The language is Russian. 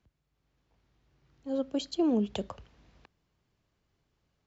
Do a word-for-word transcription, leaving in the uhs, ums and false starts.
запусти мультик